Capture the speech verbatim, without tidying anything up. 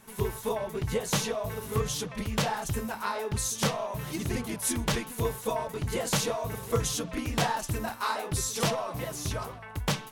Foot forward, yes y'all, the first shall be last in the Iowa straw. You think you're too big for a fall, but yes y'all, the first shall be last in the Iowa straw. Yes y'all.